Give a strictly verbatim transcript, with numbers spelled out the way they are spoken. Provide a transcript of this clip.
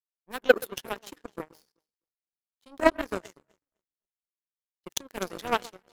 Nagle usłyszała cichy głos. Dzień dobry, Zosiu. Dziewczynka rozejrzała się